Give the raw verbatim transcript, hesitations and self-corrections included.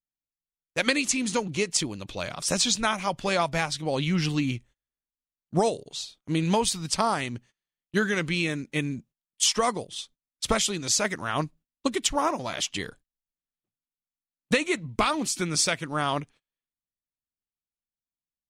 that many teams don't get to in the playoffs. That's just not how playoff basketball usually rolls. I mean, most of the time, you're going to be in, in struggles, especially in the second round. Look at Toronto last year. They get bounced in the second round